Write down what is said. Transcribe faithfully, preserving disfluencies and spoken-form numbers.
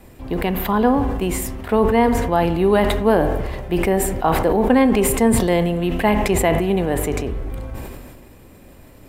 You can follow these programs while you are at work because of the open and distance learning we practice at the university.